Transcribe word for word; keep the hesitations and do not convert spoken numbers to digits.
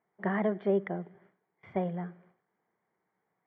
God of Jacob, Selah.